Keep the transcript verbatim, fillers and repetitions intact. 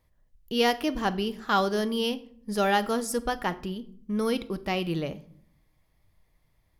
ইয়াকে ভাবি সাউদনীয়ে জৰাগছজোপা কাটি নৈত উটাই দিলে